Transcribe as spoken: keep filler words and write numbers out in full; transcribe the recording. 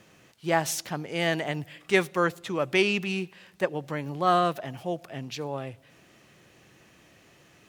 Yes, come in and give birth to a baby that will bring love and hope and joy.